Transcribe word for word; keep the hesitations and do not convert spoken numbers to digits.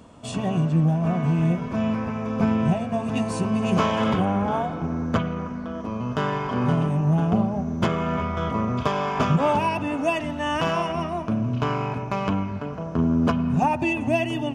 Change around here, ain't no use in me hanging around, hanging around. No, I'll be ready now, I'll be ready when